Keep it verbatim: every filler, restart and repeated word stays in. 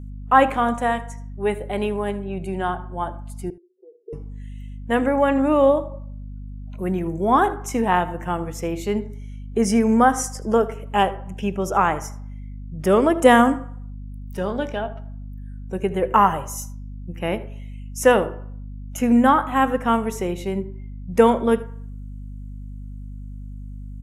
eye contact with anyone you do not want to. Number one rule, when you want to have a conversation, is you must look at the people's eyes. Don't look down, don't look up, look at their eyes, okay? So, to not have a conversation, don't look